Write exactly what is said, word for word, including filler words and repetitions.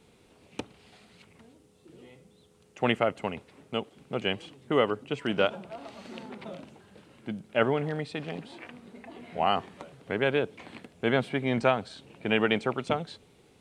twenty-five twenty. Nope, no James. Whoever, just read that. Did everyone hear me say James? Wow, maybe I did. Maybe I'm speaking in tongues. Can anybody interpret tongues?